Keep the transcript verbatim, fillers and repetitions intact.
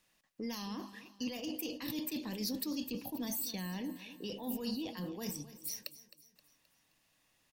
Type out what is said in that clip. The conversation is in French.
Là, il a été arrêté par les autorités provinciales et envoyé à Wasit.